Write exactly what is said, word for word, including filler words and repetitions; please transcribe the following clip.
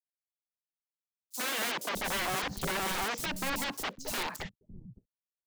Thank you very much. You have to talk.